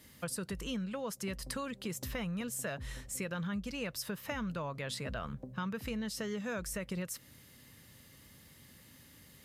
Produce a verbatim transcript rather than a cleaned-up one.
har suttit inlåst i ett turkiskt fängelse sedan han greps för fem dagar sedan. Han befinner sig i högsäkerhets